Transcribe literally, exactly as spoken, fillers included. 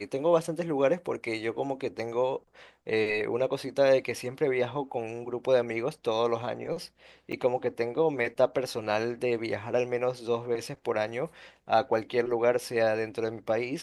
Y tengo bastantes lugares porque yo como que tengo eh, una cosita de que siempre viajo con un grupo de amigos todos los años y como que tengo meta personal de viajar al menos dos veces por año a cualquier lugar, sea dentro de mi país